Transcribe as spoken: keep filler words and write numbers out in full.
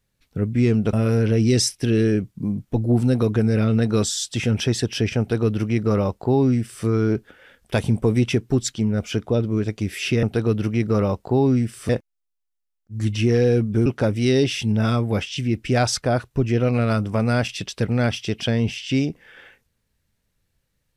Robiłem rejestry pogłównego generalnego z tysiąc sześćset sześćdziesiątego drugiego roku i w takim powiecie puckim na przykład były takie wsie tego drugiego roku i w gdzie była wieś na właściwie piaskach podzielona na dwanaście czternaście części